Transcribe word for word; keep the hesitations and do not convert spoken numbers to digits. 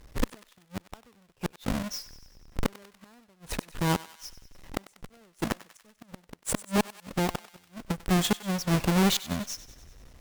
possession of other indications. The road had been through France, and supposed that it had circumvented some of the Bourgeois regulations.